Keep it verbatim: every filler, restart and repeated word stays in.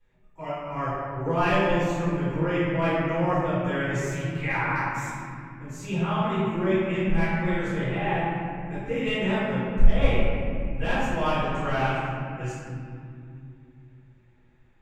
Our, our rivals from the great white north up there, the Seacats. And see how many great impact players they had that they didn't have to pay. That's why the draft is